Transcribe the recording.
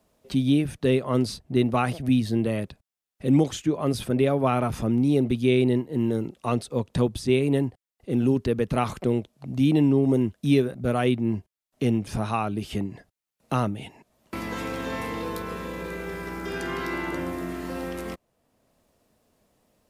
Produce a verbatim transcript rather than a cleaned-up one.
Die geeft die ons den Weg wijzen dat. En mocht u ons van der ware familien begegnen en ons ook taub sehnen, in lot der Betrachtung dienen nomen ihr bereiden in verherrlichen. Amen.